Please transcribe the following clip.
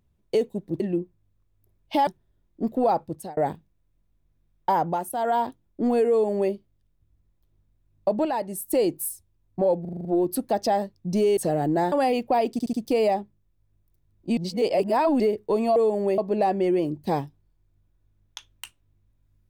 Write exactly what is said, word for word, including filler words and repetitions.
ekwupụtara elu Herman kwupụtara a gbasara nnwere onwe, ọbụladị steeti ma ọ bụ otu kacha dị elu kwetara na ha enweghịkwa ikike ya ijide ga-anwude onye ọrụ onwe ọbụla mere nke a.